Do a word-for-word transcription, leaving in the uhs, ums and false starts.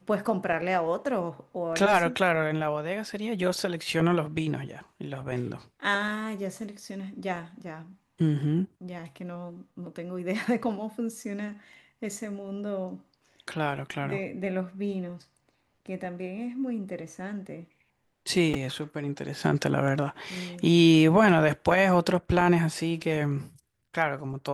puedes comprarle a otros o algo Claro, así. claro, en la bodega sería yo selecciono los vinos ya y los vendo. Ah, ya seleccionas, ya, ya, Ujú. ya, es que no, no tengo idea de cómo funciona ese mundo Claro, claro. de, de los vinos, que también es muy interesante. Sí, es súper interesante, la verdad. Sí. Y bueno, después otros planes así que, claro, como todo.